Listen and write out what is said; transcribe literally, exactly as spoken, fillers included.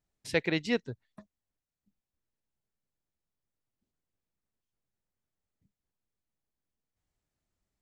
Você acredita?